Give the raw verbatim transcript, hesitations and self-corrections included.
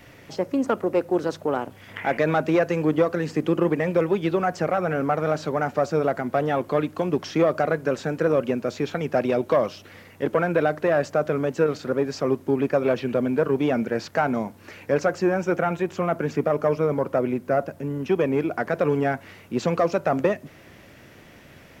Fins al proper curs escolar. Aquest matí ha tingut lloc a l'Institut Rubinenc del Bulli una xerrada en el marc de la segona fase de la campanya Alcohol i Conducció a càrrec del Centre d'Orientació Sanitària al Cos. El ponent de l'acte ha estat el metge del Servei de Salut Pública de l'Ajuntament de Rubí, Andrés Cano. Els accidents de trànsit són la principal causa de mortalitat juvenil a Catalunya i són causa també